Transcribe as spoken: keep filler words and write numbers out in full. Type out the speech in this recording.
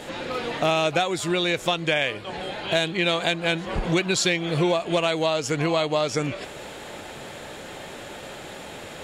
uh, that was really a fun day. And, you know, and, and witnessing who what I was and who I was. And